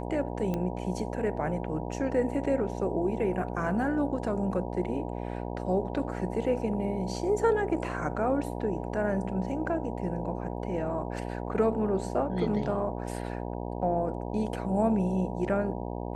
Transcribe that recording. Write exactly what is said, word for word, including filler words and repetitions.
때부터 이미 디지털에 많이 노출된 세대로서 오히려 이런 아날로그적인 것들이 더욱더 그들에게는 신선하게 다가올 수도 있다는 좀 생각이 드는 것 같아요. 그럼으로써 좀 네네. 더 어, 이 경험이 이런